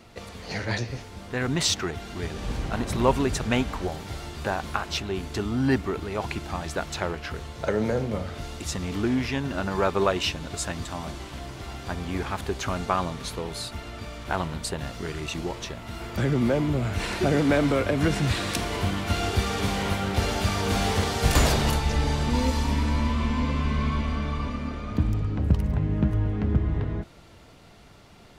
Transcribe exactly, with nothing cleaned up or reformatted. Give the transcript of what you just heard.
You ready? They're a mystery, really, and it's lovely to make one that actually deliberately occupies that territory. I remember. It's an illusion and a revelation at the same time, and you have to try and balance those elements in it, really, as you watch it. I remember. I remember everything.